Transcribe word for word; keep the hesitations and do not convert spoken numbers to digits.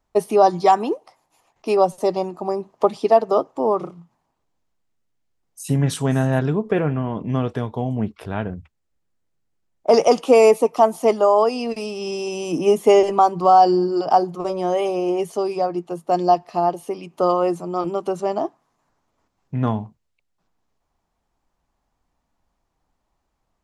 festival Jamming, que iba a ser en, como en, por Girardot, por... Sí me suena de algo, pero no, no lo tengo como muy claro. El, el que se canceló y, y- y se demandó al, al dueño de eso y ahorita está en la cárcel y todo eso, ¿no, no te suena? No,